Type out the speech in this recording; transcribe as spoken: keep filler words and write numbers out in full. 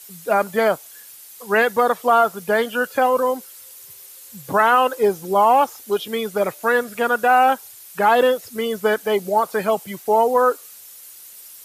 Um, yeah, red butterfly is the danger totem. Brown is loss, which means that a friend's gonna die. Guidance means that they want to help you forward.